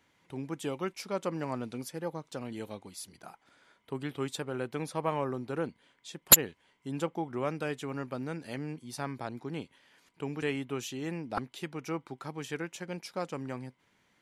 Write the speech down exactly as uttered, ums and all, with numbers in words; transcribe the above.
동부 지역을 추가 점령하는 등 세력 확장을 이어가고 있습니다. 독일 도이체벨레 등 서방 언론들은 십팔일 인접국 르완다의 지원을 받는 엠 이십삼 반군이 동부 제이 도시인 남키부주 부카부시를 최근 추가 점령했